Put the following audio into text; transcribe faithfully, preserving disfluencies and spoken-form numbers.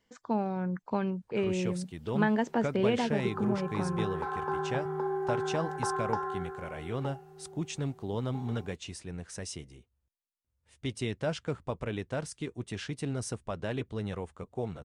con, con э, Хрущевский дом, mangas как большая игрушка из белого кирпича, торчал из коробки микрорайона скучным клоном многочисленных соседей. В пятиэтажках по-пролетарски утешительно совпадали планировка комнат,